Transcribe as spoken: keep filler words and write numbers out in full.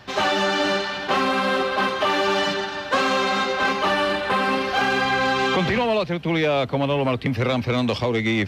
Continúa la tertulia, como no, Martín Ferrán, Fernando Jauregui,